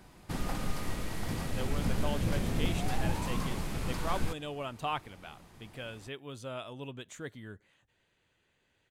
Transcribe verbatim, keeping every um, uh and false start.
that were in the College of Education that had to take it, they probably know what I'm talking about because it was uh, a little bit trickier.